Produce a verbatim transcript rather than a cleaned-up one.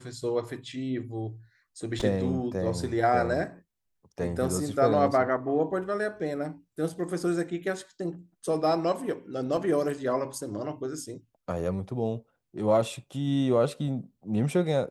professor efetivo, Tem, substituto, tem, auxiliar, tem. né? Tem, Então, tem duas se dá numa diferenças. vaga boa, pode valer a pena. Tem uns professores aqui que acho que tem só dá nove, ho- nove horas de aula por semana, uma coisa assim. Aí é muito bom. Eu acho que, eu acho que mesmo se eu ganhar,